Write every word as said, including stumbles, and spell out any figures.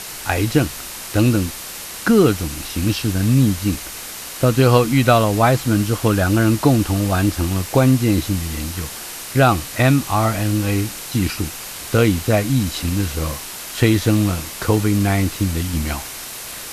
癌症等等各种形式的逆境。到最后遇到了 Weissman 之后，两个人共同完成了关键性的研究，让 M R N A 技术得以在疫情的时候催生了 COVID 十九 的疫苗。